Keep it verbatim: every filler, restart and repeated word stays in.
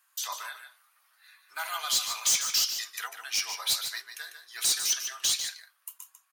S'obre. Narra les relacions entre una jove serventa i el seu senyor ancià.